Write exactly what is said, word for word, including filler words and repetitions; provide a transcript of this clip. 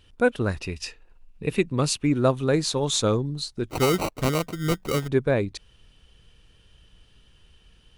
But let it. If it must be Lovelace or Solmes, the truth cannot admit of debate.